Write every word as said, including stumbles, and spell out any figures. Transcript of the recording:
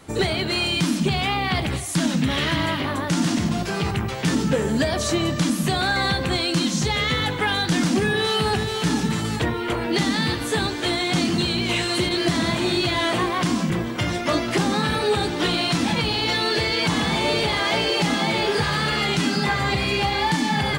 Maybe you're scared, so am I. But love should be something you shout from the roof, not something you deny. Well, come look me in the eye, lie, lie, lie.